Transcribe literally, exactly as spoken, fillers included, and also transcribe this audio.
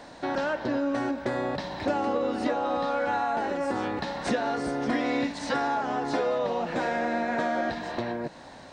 Close your eyes, just reach out your hand.